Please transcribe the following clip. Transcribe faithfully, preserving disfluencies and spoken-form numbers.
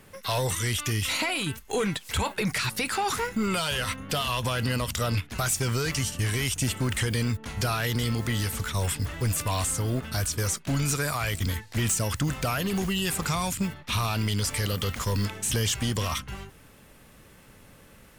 Auch richtig. Hey, und top im Kaffee kochen? Naja, da arbeiten wir noch dran. Was wir wirklich richtig gut können, deine Immobilie verkaufen. Und zwar so, als wär's unsere eigene. Willst auch du deine Immobilie verkaufen? hahn Keller Punkt com slash Biberach